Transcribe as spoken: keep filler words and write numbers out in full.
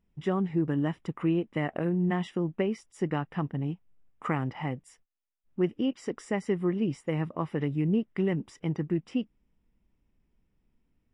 Jon Huber left to create their own Nashville-based cigar company, Crowned Heads. With each successive release, they have offered a unique glimpse into boutique